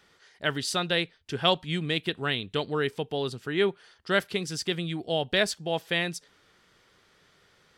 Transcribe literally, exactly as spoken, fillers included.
every Sunday to help you make it rain. Don't worry if football isn't for you. DraftKings is giving you all basketball fans